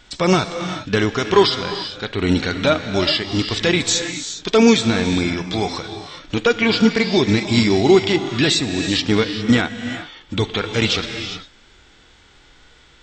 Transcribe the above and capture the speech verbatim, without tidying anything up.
Экспонат, далекое прошлое, которое никогда больше не повторится. Потому и знаем мы ее плохо. Но так ли уж непригодны ее уроки для сегодняшнего дня? Доктор Ричард.